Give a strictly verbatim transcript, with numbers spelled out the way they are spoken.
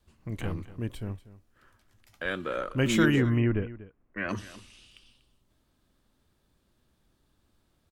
Okay, um, me too. And uh, make sure you mute it. Yeah.